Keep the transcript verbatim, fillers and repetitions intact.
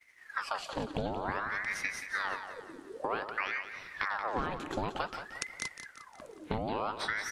This is the right click it and you access